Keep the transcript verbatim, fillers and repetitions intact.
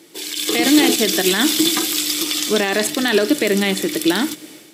பெருங்காயம் சேர்த்துடலாம். ஒரு அரை ஸ்பூன் அளவுக்கு பெருங்காயம் சேர்த்துக்கலாம்.